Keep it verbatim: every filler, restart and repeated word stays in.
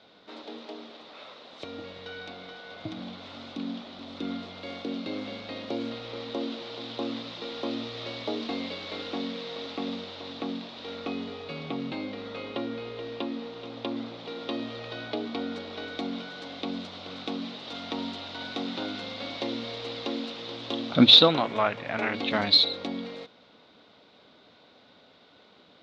I'm still not light energized.